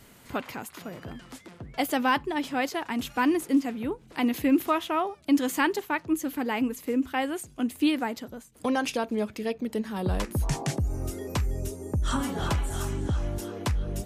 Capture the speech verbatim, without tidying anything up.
Podcast-Folge. Es erwarten euch heute ein spannendes Interview, eine Filmvorschau, interessante Fakten zur Verleihung des Filmpreises und viel weiteres. Und dann starten wir auch direkt mit den Highlights. Highlights.